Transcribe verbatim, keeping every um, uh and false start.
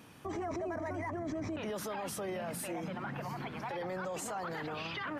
¡Qué barbaridad! Yo solo soy así. Tremendo Osana, ¿no?